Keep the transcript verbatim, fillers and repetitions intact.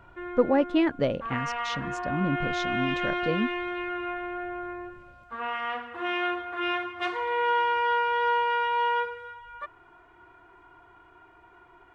"But why can't they?" asked Shenstone, impatiently interrupting.